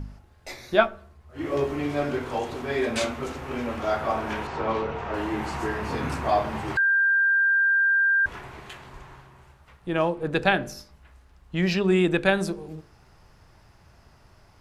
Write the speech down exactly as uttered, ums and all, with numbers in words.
Yep. Are you opening them to cultivate and then putting them back on, and if so, are you experiencing problems with? You know, it depends. Usually it depends.